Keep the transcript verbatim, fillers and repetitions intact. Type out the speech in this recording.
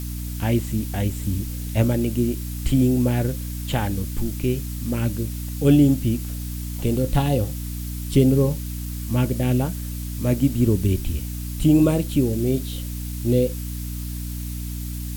I C I C ema nigi ting' mar chano tuke mag Olympic kendo tayo chenro mag dala magibiro betie. Ting' mar chiwo mich ne